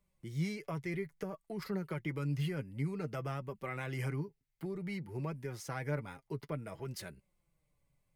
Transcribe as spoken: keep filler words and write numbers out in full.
यी अतिरिक्त उष्णकटिबन्धीय न्यून दबाव प्रणालीहरू पूर्वी भूमध्य सागरमा उत्पन्न हुन्छन्।